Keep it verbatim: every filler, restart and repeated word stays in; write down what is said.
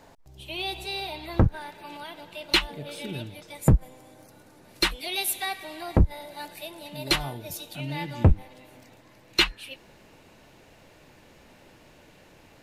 Excellent. Ne laisse pas ton odeur imprégner mes draps. Et si tu m'abandonnes, je suis